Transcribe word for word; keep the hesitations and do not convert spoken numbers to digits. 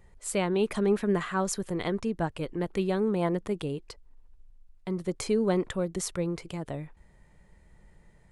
Sammy, coming from the house with an empty bucket, met the young man at the gate, and the two went toward the spring together.